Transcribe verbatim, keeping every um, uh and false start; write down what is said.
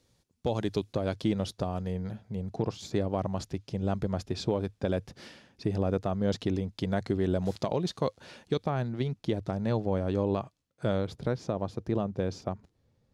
pohdituttaa ja kiinnostaa, niin, niin kurssia varmastikin lämpimästi suosittelet. Siihen laitetaan myöskin linkki näkyville, mutta olisiko jotain vinkkiä tai neuvoja, jolla ö, stressaavassa tilanteessa